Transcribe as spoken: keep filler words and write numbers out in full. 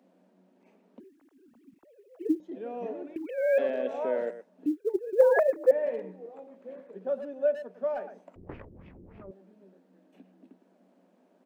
know, yeah, sure. Because we live for Christ.